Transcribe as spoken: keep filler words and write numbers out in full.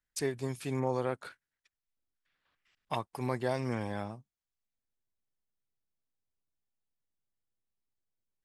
Sevdiğim film olarak aklıma gelmiyor ya.